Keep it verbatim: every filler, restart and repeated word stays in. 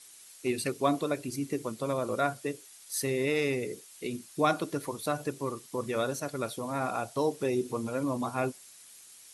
que yo sé cuánto la quisiste, cuánto la valoraste, sé en cuánto te esforzaste por, por llevar esa relación a, a tope y ponerla en lo más alto